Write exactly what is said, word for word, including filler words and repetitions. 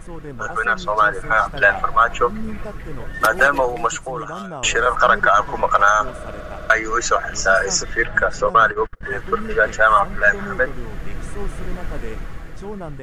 madaxweynaha Soomaaliya Maxamed Cabdullaahi Farmaajo maadaama uu mashquul shirar qaranka ah ku maqnaa ayuu isoo xilsaaray safiirka Soomaaliya ee Turkiga Jaamac Abdullaahi Maxamed